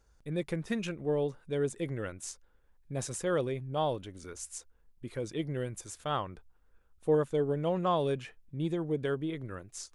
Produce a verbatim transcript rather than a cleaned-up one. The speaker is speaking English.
In the contingent world, there is ignorance. Necessarily, knowledge exists, because ignorance is found. For if there were no knowledge, neither would there be ignorance.